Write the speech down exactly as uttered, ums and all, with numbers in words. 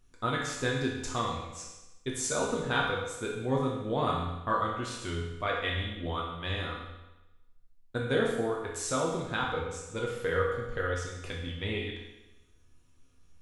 Unextended tongues. It seldom happens that more than one are understood by any one man. And therefore it seldom happens that a fair comparison can be made.